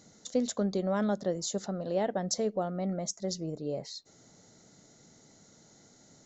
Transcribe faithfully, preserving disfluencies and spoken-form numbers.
Els fills, continuant la tradició familiar, van ser igualment mestres vidriers.